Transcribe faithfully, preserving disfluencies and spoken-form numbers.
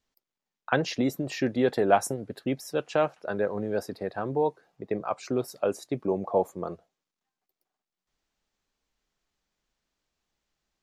Anschließend studierte Lassen Betriebswirtschaft an der Universität Hamburg mit dem Abschluss als Diplom-Kaufmann.